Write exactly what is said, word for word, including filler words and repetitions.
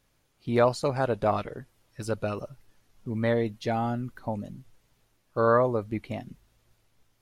He also had a daughter, Isabella, who married John Comyn, Earl of Buchan.